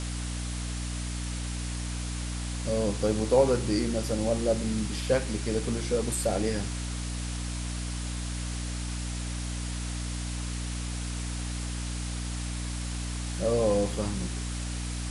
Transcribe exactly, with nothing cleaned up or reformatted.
اه طيب، وتقعد قد ايه مثلا، ولا بال- بالشكل كده كل شويه ابص عليها؟ اه فاهمك.